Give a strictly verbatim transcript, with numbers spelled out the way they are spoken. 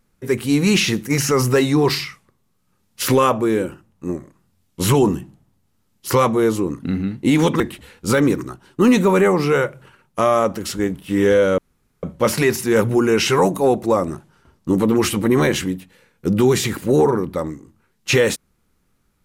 такие вещи ты создаешь слабые ну, зоны. Слабые зоны. Угу. И вот заметно. Ну, не говоря уже о, так сказать, последствиях более широкого плана. Ну, потому что, понимаешь, ведь до сих пор там часть